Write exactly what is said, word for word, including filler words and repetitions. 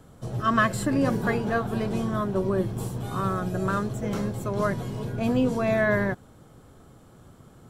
I'm actually afraid of living on the woods, on the mountains, or anywhere